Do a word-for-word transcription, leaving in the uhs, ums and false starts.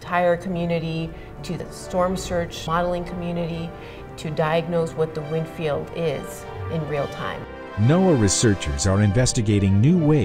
entire community, to the storm surge modeling community, to diagnose what the wind field is in real time. NOAA researchers are investigating new ways